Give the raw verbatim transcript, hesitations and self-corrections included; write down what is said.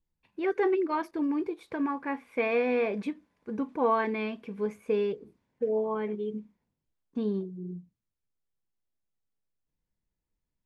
E eu também gosto muito de tomar o café de do pó, né, que você colhe. Sim.